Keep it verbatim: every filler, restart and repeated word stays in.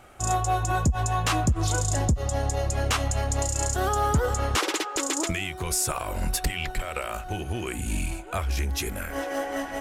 Nico Sound, Tilcara, Jujuy, Argentina.